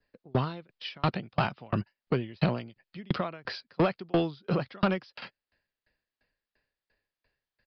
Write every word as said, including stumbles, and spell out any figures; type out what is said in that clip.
live shopping platform, whether you're selling beauty products, collectibles, electronics,